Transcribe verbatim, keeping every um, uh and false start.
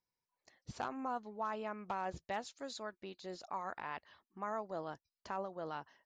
Some of Wayamba's best resort beaches are at Marawila, Talawila,